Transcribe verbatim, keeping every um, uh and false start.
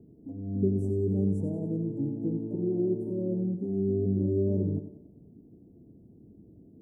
Denn Seemann Samen gibt und Brot von dem er